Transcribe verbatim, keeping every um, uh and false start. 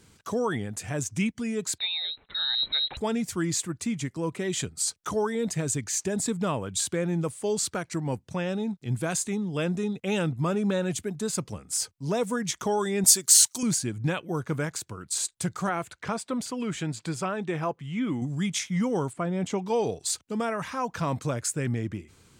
Corient has deeply experienced twenty-three strategic locations. Corient has extensive knowledge spanning the full spectrum of planning, investing, lending, and money management disciplines. Leverage Corient's exclusive network of experts to craft custom solutions designed to help you reach your financial goals, no matter how complex they may be.